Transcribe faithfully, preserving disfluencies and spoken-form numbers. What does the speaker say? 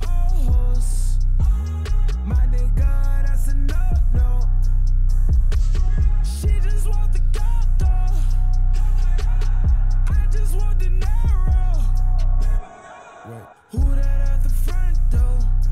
ojos. My nigga, that's a no-no. She just want the gold though. I just want the narrow. Wait, who that at the front door?